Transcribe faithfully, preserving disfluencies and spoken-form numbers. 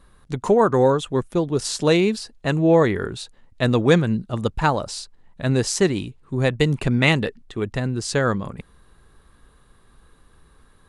The corridors were filled with slaves and warriors and the women of the palace and the city who had been commanded to attend the ceremony.